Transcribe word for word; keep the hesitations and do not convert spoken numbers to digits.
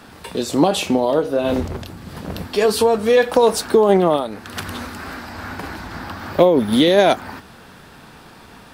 is much more than guess what vehicle it's going on. Oh yeah.